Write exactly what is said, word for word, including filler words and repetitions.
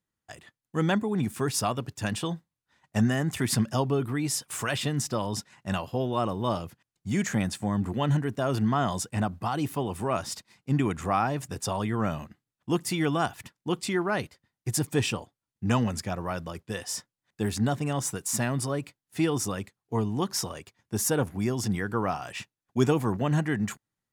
Remember when you first saw the potential? And then through some elbow grease, fresh installs, and a whole lot of love, you transformed one hundred thousand miles and a body full of rust into a drive that's all your own. Look to your left. Look to your right. It's official. No one's got a ride like this. There's nothing else that sounds like, feels like, or looks like the set of wheels in your garage. With over one hundred twenty